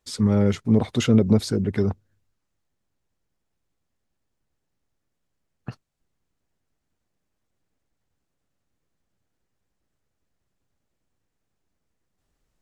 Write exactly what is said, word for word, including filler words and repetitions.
بس ما ما رحتوش انا بنفسي قبل كده.